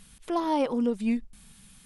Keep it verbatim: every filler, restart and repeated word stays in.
Fly, all of you.